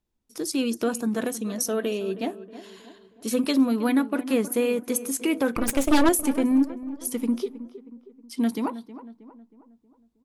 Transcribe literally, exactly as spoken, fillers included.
Esto sí he visto bastantes reseñas sobre ella. Dicen que es muy buena porque es de, de este escritor, ¿cómo es que se llama? Stephen, Stephen King, si no estoy mal.